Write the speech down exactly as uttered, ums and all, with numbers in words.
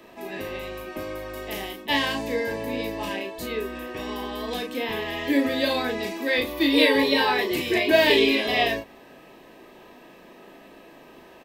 way. And after we might do it all again. Here we are in the great field. Here we are in the great field.